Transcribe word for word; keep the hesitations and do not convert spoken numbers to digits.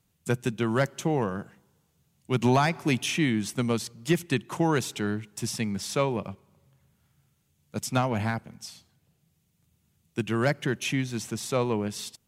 that the director would likely choose the most gifted chorister to sing the solo. That's not what happens. The director chooses the soloist